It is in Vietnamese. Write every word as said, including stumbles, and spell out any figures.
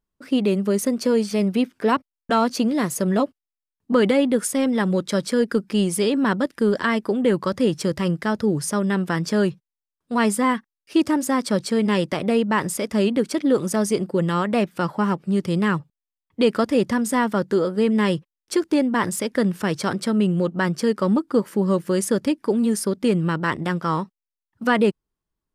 khi đến với sân chơi Gen vi ai pi Club, đó chính là xâm lốc. Bởi đây được xem là một trò chơi cực kỳ dễ mà bất cứ ai cũng đều có thể trở thành cao thủ sau năm ván chơi. Ngoài ra, khi tham gia trò chơi này tại đây bạn sẽ thấy được chất lượng giao diện của nó đẹp và khoa học như thế nào. Để có thể tham gia vào tựa game này, trước tiên bạn sẽ cần phải chọn cho mình một bàn chơi có mức cược phù hợp với sở thích cũng như số tiền mà bạn đang có. Và để